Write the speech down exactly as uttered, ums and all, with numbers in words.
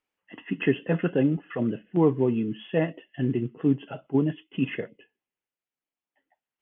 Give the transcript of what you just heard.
It features everything from the four-volume set and includes a bonus T-shirt.